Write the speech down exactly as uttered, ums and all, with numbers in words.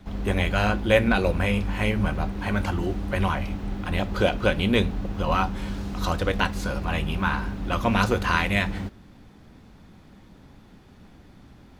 ยังไงก็เล่นอารมณ์ให้ให้เหมือนแบบให้มันทะลุไปหน่อยอันนี้เผื่อเผื่อนิดนึงเผื่อว่าเขาจะไปตัดเสริมอะไรอย่างนี้มาแล้วก็มาร์คสุดท้ายเนี่ย